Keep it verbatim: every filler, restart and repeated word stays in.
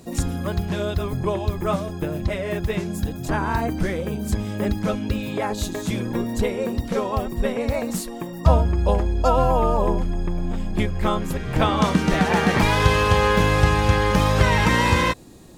Under the roar of the heavens, the tide breaks, and from the ashes you will take your place. Oh, oh, oh, here comes the comeback.